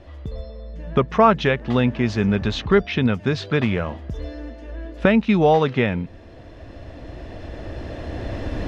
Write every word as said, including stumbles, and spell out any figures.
The project link is in the description of this video. Thank you all again.